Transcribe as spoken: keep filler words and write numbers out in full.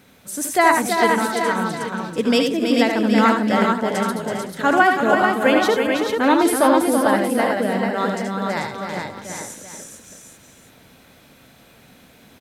Sister, I just did not down. It makes me feel like I'm not that important. How do I grow up? Friendship? My mom is so cool, but I feel like we're not that.